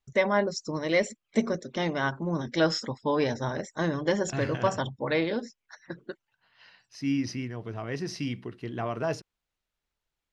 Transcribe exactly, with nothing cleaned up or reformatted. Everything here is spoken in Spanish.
tema de los túneles, te cuento que a mí me da como una claustrofobia, ¿sabes? A mí me da un desespero pasar por ellos. Sí, sí, no, pues a veces sí, porque la verdad